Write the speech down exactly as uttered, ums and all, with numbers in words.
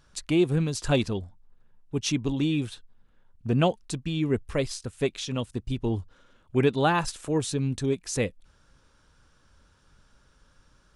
gave him his title, which he believed the not-to-be-repressed affection of the people would at last force him to accept.